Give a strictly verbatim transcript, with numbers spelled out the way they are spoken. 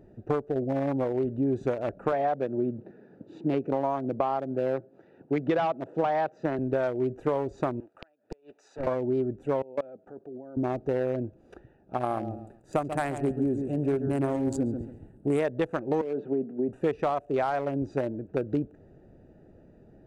purple worm, or we'd use a, a crab, and we'd snake it along the bottom there. We'd get out in the flats, and uh, we'd throw some crankbaits, or we would throw a purple worm out there, and um, sometimes we'd use injured minnows, and we had different lures. We'd, we'd fish off the islands and the deep